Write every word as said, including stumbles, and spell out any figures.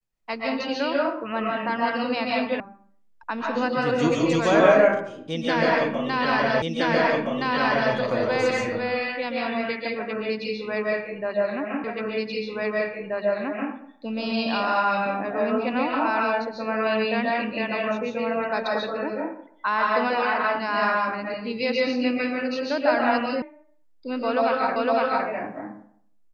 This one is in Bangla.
একজন ছিল, মানে তার মধ্যে তুমি একজন, আমি শুধুমাত্র আচ্ছা, জু- জুবাইরকে চিনতে পারবো। জুবাইর আর না ইন্টারনেট কম্পা না না না না ইন্টারনেট কম্পা না না না, জুবাইর জুবাইরকে আমি অলরেডি একটা প্রজেক্ট দিয়েছি, জুবাইরকে পিন দেওয়া যাবে না, প্রজেক্ট দিয়েছি, জুবাইরকে পিন দেওয়া যাবে না। তুমি আহ রহিমকে নাও, আর হচ্ছে তোমার ওই ইন্টার্ন ইন্টার্ন অবশ্যই তোমার হয়ে কাজ করে দেবে। আর তোমার আর আহ, মানে যে প্রিভিয়াস টিম মেম্বার গুলো ছিল তার মধ্যে তুমি বলো কাকে বলো কাকে ডাকবে।